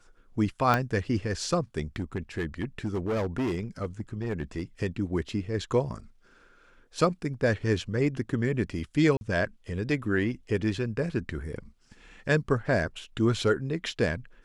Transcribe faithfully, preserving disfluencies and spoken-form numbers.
we find that he has something to contribute to the well-being of the community into which he has gone, something that has made the community feel that, in a degree, it is indebted to him, and perhaps, to a certain extent,